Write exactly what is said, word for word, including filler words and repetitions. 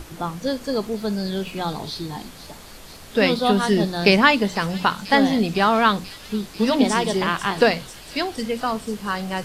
很棒，这这个部分真的就需要老师来讲。对，就是给他一个想法，但是你不要让不不用给他一个答案，对，不用直接告诉他应该